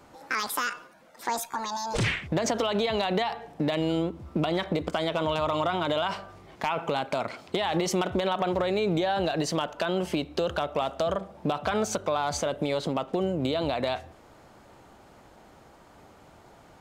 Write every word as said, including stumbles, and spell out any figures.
Alexa, voice comment ini. Dan satu lagi yang nggak ada dan banyak dipertanyakan oleh orang-orang adalah kalkulator. Ya, di Smart Band delapan Pro ini dia nggak disematkan fitur kalkulator, bahkan sekelas Redmi O S empat pun dia nggak ada.